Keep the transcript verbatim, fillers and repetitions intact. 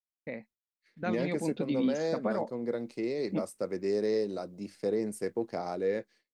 eh, dal mio Neanche punto di secondo me vista, però manca un granché, mm, basta vedere la differenza epocale